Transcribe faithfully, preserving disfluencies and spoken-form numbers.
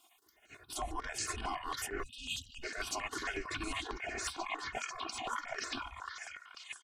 So wurde es getan für die bessere Qualität und Helfer.